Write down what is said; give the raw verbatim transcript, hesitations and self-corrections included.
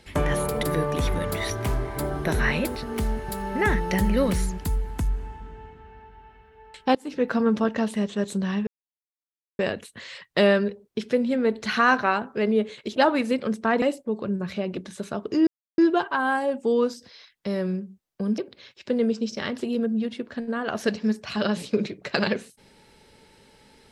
das du wirklich wünschst. Bereit? Na, dann los! Herzlich willkommen im Podcast Herzwärts und Halbwärts. Ähm, ich bin hier mit Tara. Wenn ihr, ich glaube, ihr seht uns beide auf Facebook und nachher gibt es das auch überall, wo es ähm, uns gibt. Ich bin nämlich nicht der Einzige hier mit dem YouTube-Kanal. Außerdem ist Taras YouTube-Kanal